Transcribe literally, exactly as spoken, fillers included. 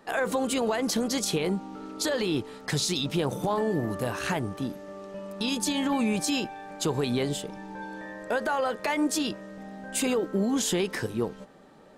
二峰郡完成之前，这里可是一片荒芜的旱地，一进入雨季就会淹水，而到了干季，却又无水可用。